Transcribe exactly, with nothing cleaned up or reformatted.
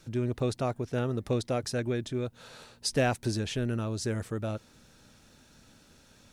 doing a postdoc with them, and the postdoc segued to a staff position, and I was there for about